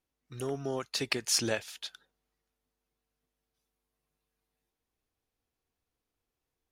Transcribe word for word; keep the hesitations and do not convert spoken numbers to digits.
No more tickets left.